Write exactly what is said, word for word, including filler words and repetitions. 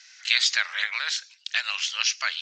aquestes regles en els dos països.